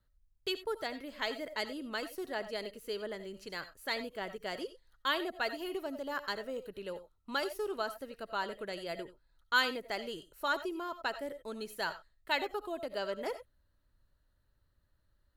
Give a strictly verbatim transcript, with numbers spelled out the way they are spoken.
టిప్పు తండ్రి హైదర్ అలీ మైసూర్ రాజ్యానికి సేవలందించిన సైనికాధికారి, ఆయన పదిహేడు వందల అరవై ఒకటిలో మైసూరు వాస్తవిక పాలకుడయ్యాడు, ఆయన తల్లి ఫాతిమా ఫఖర్ ఉన్నిసా కడప కోట గవర్నర్.